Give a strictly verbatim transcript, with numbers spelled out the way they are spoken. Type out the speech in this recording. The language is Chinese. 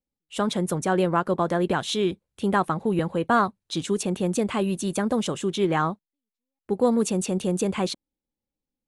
双城总教练 Rocco Baldelli 表示，听到防护员回报，指出前田健太预计将动手术治疗。不过目前前田健太